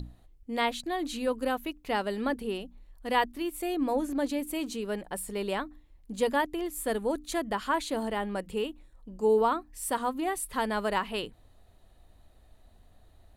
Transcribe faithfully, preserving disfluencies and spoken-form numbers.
National geographic ट्रॅव्हलमध्ये रात्रीचे मौजमजेचे जीवन असलेल्या जगातील सर्वोच्च दहा शहरांमध्ये गोवा सहाव्या स्थानावर आहे.